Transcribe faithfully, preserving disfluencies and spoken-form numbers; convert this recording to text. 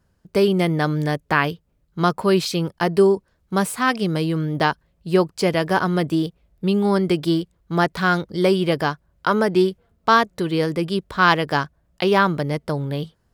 ꯃꯩꯇꯩꯅ ꯅꯝꯅ ꯇꯥꯏ, ꯃꯈꯣꯏꯁꯤꯡ ꯑꯗꯨ ꯃꯁꯥꯒꯤ ꯃꯌꯨꯝꯗ ꯌꯣꯛꯆꯔꯒ ꯑꯃꯗꯤ ꯃꯤꯉꯣꯟꯗꯒꯤ ꯃꯊꯥꯡ ꯂꯩꯔꯒ ꯑꯃꯗꯤ ꯄꯥꯠ ꯇꯨꯔꯦꯜꯗꯒꯤ ꯐꯥꯔꯒ ꯑꯌꯥꯝꯕꯅ ꯇꯧꯅꯩ꯫